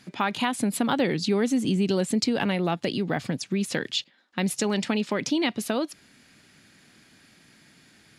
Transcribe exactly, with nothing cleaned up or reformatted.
podcasts and some others. Yours is easy to listen to, and I love that you reference research. I'm still in twenty fourteen episodes.